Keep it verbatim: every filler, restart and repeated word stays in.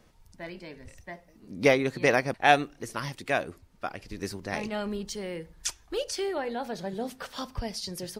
Betty Davis. Bet- yeah, you look a yeah. bit like a... Um, listen, I have to go, but I could do this all day. I know, me too. Me too, I love it. I love pop questions. They're so